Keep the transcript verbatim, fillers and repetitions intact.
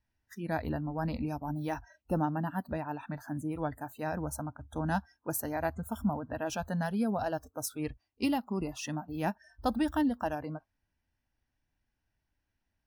خيرة إلى الموانئ اليابانية، كما منعت بيع لحم الخنزير والكافيار وسمك التونة والسيارات الفخمة والدراجات النارية وآلات التصوير إلى كوريا الشمالية تطبيقا لقرار